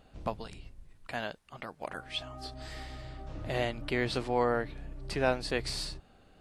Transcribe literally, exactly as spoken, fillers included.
bubbly, kind of underwater sounds. And Gears of War two thousand six